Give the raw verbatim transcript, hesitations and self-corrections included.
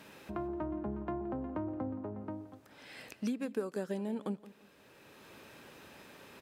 Liebe Bürgerinnen und